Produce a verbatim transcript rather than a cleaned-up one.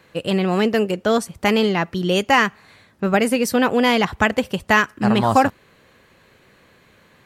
en el momento en que todos están en la pileta, me parece que es una, una de las partes que está Hermosa. mejor